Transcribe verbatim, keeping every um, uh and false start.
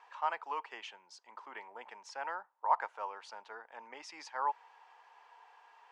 iconic locations including Lincoln Center, Rockefeller Center, and Macy's Herald.